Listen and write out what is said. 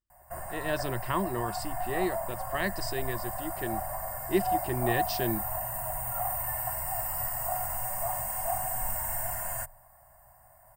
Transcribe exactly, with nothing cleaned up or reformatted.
as an accountant or a C P A that's practicing, is if you can, if you can niche and